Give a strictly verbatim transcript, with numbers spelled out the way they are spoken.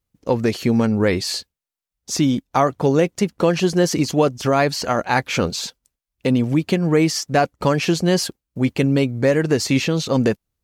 of the human race. See, our collective consciousness is what drives our actions. And if we can raise that consciousness, we can make better decisions on the